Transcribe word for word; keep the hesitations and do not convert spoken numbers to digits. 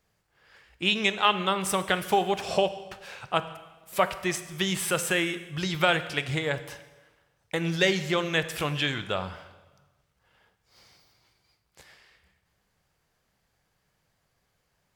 Ingen annan som kan få vårt hopp att faktiskt visa sig bli verklighet än lejonet från Juda.